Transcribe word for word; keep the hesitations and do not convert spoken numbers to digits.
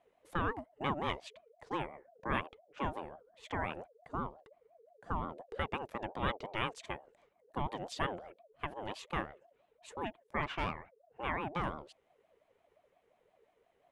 Fog, no mist, clear, bright, healthy, stirring, cold. Cold, piping for the blood to dance to. Golden sunlight, heavenly sky. Sweet, fresh air, merry bells.